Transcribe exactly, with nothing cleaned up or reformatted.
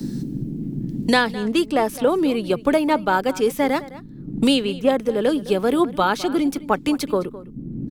నా హిందీ క్లాస్లో మీరు ఎప్పుడైనా బాగా చేశారా? మీ విద్యార్థులలో ఎవరూ భాష గురించి పట్టించుకోరు.